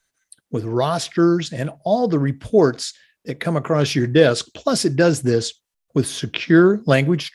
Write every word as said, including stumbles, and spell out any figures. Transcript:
with rosters and all the reports that come across your desk. Plus, it does this with secure language